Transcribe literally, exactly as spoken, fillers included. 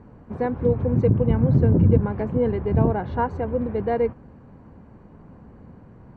De exemplu, cum se pune amus să închidem magazinele de la ora șase, având în vedere